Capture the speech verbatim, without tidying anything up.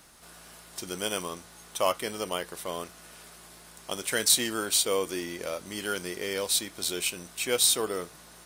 to the minimum, talk into the microphone on the transceiver, so the uh, meter in the A L C position just sort of